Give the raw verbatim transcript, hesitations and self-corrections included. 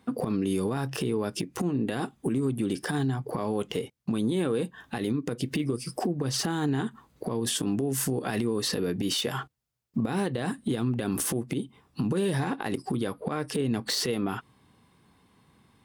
kwa mlio wake wa kipunda uliojulikana kwa wote. Mwenyewe alimpa kipigo kikubwa sana kwa usumbufu aliosababisha. Baada ya muda mfupi, mbweha alikuja kwake na kusema,